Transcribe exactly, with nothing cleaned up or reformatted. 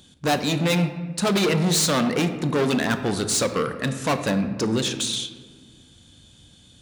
That evening, Tubby and his son ate the golden apples at supper and thought them delicious.